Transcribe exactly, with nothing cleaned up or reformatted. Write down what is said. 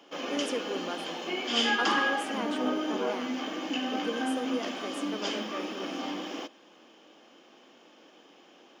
Where's your blue muzzle? Um, I'll tell you Snatch when you come down. We're giving Sylvia a kiss, her mother hurried away.